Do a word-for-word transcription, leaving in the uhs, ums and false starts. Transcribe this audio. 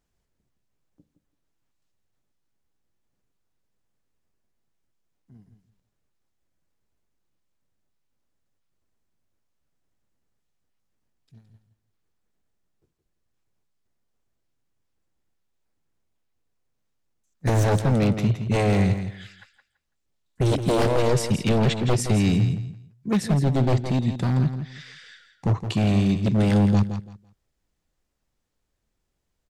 Uhum. Uhum. Exatamente. É, e, e amanhã, assim, eu acho que vai ser, vai ser um dia divertido e tal, né? Porque de manhã uma.